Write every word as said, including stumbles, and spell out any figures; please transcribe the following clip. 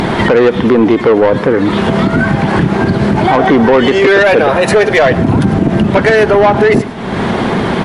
Spray of bin deeper water. How to board it? You're, ano, it's going to be hard. Pag the water is